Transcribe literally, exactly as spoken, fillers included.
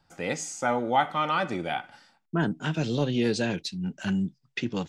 this, so why can't I do that? Man, I've had a lot of years out, and, and people have